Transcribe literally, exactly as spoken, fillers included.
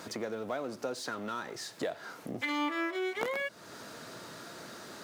together. The violins does sound nice. Yeah.